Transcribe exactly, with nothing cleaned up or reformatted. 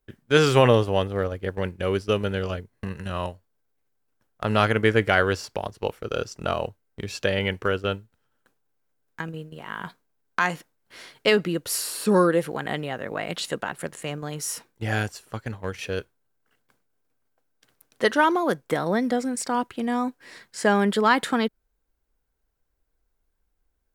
This is one of those ones where like everyone knows them and they're like, mm, no, I'm not gonna be the guy responsible for this. No, you're staying in prison. I mean, yeah, I. It would be absurd if it went any other way. I just feel bad for the families. Yeah, it's fucking horseshit. The drama with Dylan doesn't stop, you know. So in July twenty.